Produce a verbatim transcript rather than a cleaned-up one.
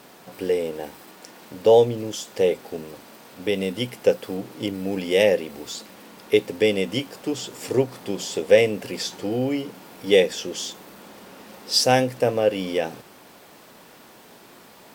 plena. Dominus tecum, benedicta tu in mulieribus, et benedictus fructus ventris tui, Iesus. Sancta Maria,